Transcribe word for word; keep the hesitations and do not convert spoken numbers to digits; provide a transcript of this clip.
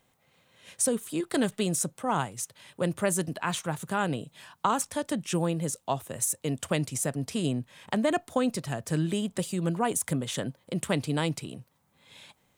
So few can have been surprised when President Ashraf Ghani asked her to join his office in twenty seventeen and then appointed her to lead the Human Rights Commission in twenty nineteen.